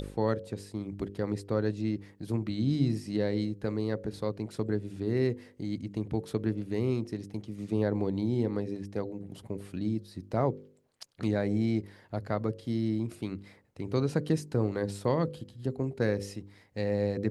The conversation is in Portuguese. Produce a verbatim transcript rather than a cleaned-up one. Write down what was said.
forte, assim, porque é uma história de zumbis, e aí também a pessoa tem que sobreviver, e, e tem poucos sobreviventes, eles têm que viver em harmonia, mas eles têm alguns conflitos e tal. E aí acaba que, enfim, tem toda essa questão, né? Só que o que que acontece? É,